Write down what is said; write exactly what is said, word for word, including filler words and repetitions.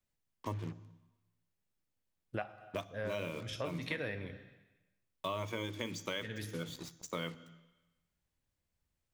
قاتل. لا لا لا لا, لا. مش قصدي كده يعني. اه انا فهمت فهمت استوعبت اللي بيست- استوعبت استوعبت